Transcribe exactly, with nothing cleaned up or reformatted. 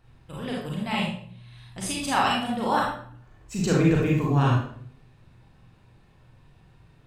Nỗ lực của nước này. À, xin chào anh Văn Đỗ ạ. Xin chào biên tập viên Phương Hoàng.